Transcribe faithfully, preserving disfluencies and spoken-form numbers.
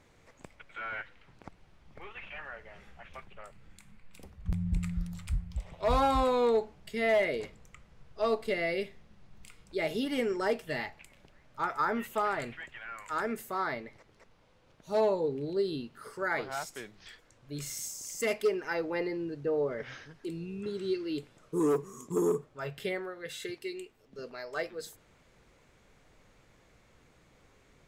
Move the camera again. I fucked it up. Okay. Okay. Yeah, he didn't like that. I I'm fine. I'm fine. Holy Christ. What happened? The second I went in the door, immediately, my camera was shaking, the, my light was...